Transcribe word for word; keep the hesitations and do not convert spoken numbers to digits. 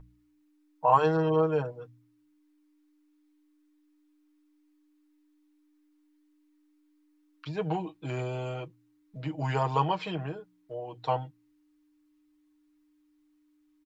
Aynen öyle yani. Bir de bu eee, bir uyarlama filmi. O tam